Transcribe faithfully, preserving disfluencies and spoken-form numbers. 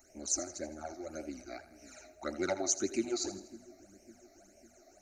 nos han llamado a la vida. Cuando éramos pequeños